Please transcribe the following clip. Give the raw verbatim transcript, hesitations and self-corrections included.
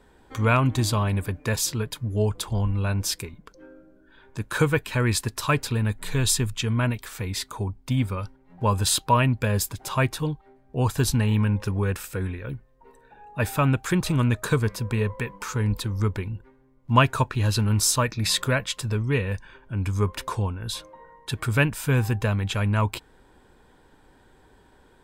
brown design of a desolate, war-torn landscape. The cover carries the title in a cursive Germanic face called Diva, while the spine bears the title, author's name and the word folio. I found the printing on the cover to be a bit prone to rubbing. My copy has an unsightly scratch to the rear and rubbed corners. To prevent further damage, I now keep